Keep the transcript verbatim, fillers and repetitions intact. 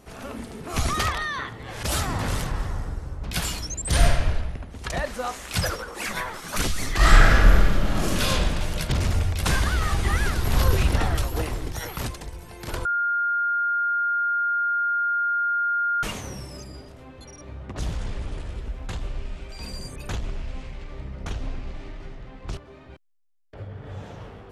Heads up.